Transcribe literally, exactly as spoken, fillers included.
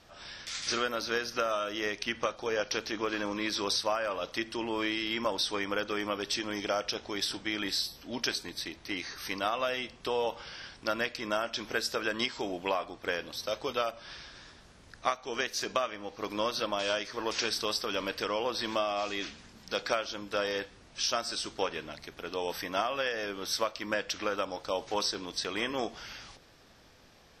Crvena Zvezda je ekipa koja četiri godine u nizu osvajala titulu i ima u svojim redovima većinu igrača koji su bili učesnici tih finala i to na neki način predstavlja njihovu blagu prednost. Tako da, ako već se bavimo prognozama, ja ih vrlo često ostavljam meteorolozima, ali da kažem da je šanse su podjednake pred ovo finale, svaki meč gledamo kao posebnu celinu.